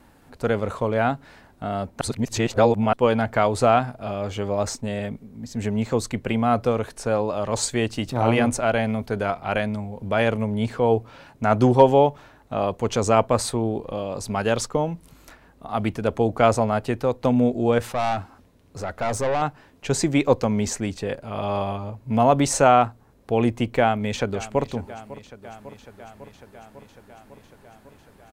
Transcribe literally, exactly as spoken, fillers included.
ktoré vrcholia. Tam sa myslieť, dalo mať spojená kauza, že vlastne, myslím, že mníchovský primátor chcel rozsvietiť Aha. Allianz Arénu, teda arénu Bayernu Mníchov na Dúhovo počas zápasu s Maďarskom, aby teda poukázal na tieto. Tomu UEFA zakázala. Čo si vy o tom myslíte? Mala by sa politika miešať do športu?